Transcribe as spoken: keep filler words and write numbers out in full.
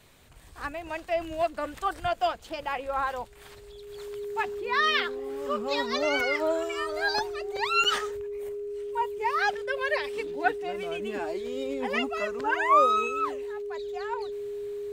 આમે મન તો એ મુઓ ગમતો જ નતો છેડાડ્યો હારો પઠિયા તું કેવલે પઠિયા તું તો મને આખી ગોળ ફેરવી દીધી અલે કરું પઠિયા